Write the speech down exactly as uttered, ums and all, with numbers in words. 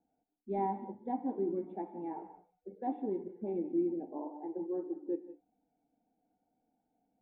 Yeah, it's definitely worth checking out, especially if the pay is reasonable and the work is good.